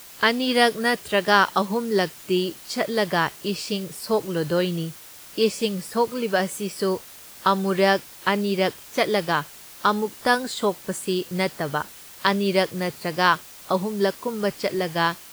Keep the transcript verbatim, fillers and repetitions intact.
ꯑꯅꯤꯔꯛ ꯅꯠꯇ꯭ꯔꯒ ꯑꯍꯨꯝꯂꯛꯇꯤ ꯆꯠꯂꯒ ꯏꯁꯤꯡ ꯁꯣꯛꯂꯨꯗꯣꯏꯅꯤ꯫ ꯏꯁꯤꯡ ꯁꯣꯛꯂꯤꯕ ꯑꯁꯤꯁꯨ ꯑꯃꯨꯔꯛ ꯑꯅꯤꯔꯛ ꯆꯠꯂꯒ ꯑꯃꯨꯛꯇꯪ ꯁꯣꯛꯄꯁꯤ ꯅꯠꯇꯕ ꯑꯅꯤꯔꯛ ꯅꯠꯇ꯭ꯔꯒ ꯑꯍꯨꯝꯂꯛꯀꯨꯝꯕ ꯆꯠꯂꯒ